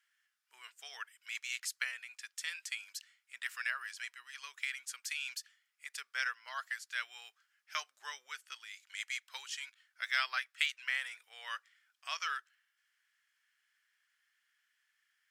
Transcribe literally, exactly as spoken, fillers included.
Moving forward, maybe expanding to ten teams in different areas, maybe relocating some teams into better markets that will help grow with the league. Maybe poaching a guy like Peyton Manning or other